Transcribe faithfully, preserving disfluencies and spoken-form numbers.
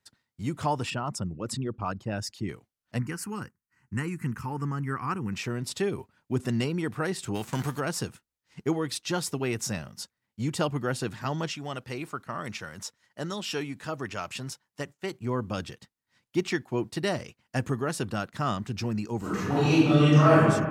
You call the shots on what's in your podcast queue. And guess what? Now you can call them on your auto insurance too with the Name Your Price tool from Progressive. It works just the way it sounds. You tell Progressive how much you want to pay for car insurance, and they'll show you coverage options that fit your budget. Get your quote today at progressive dot com to join the over twenty-eight million drivers